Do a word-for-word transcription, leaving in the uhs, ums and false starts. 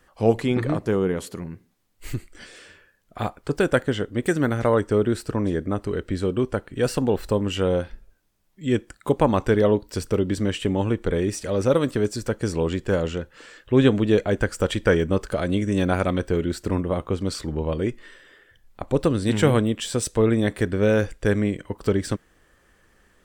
Hawking mm-hmm. a teória strún. A toto je také, že my keď sme nahrávali teóriu strún jedna, tú epizódu, tak ja som bol v tom, že je kopa materiálu, cez ktorý by sme ešte mohli prejsť, ale zároveň tie veci sú také zložité a že ľuďom bude aj tak stačiť tá jednotka a nikdy nenahráme teóriu strún dva, ako sme sľubovali. A potom z ničoho mm. nič sa spojili nejaké dve témy, o ktorých som